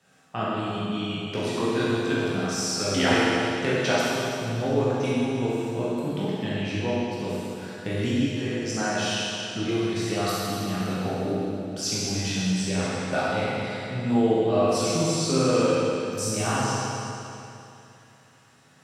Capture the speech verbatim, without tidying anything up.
Ами и този, който е вътре в нас. А, Yeah. Те, те участват много активно в а, културния ни живот, в религиите. Знаеш, дори в християнството смята колко символичен звярът Да. е. Но а, всъщност а, змията